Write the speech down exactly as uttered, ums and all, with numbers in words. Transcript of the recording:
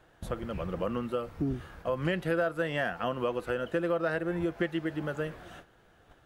सकिन भनेर भन्नुहुन्छ। अब मेन ठेकेदार चाहिँ यहाँ आउनु भएको छैन, त्यसले गर्दाखेरि पनि यो पेटी पेटीमा चाहिँ